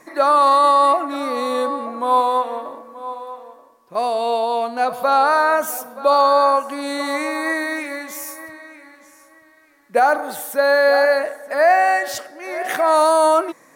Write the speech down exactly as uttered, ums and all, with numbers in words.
دانیم ما تا نفس باقیست، درس عشق میخوانیم.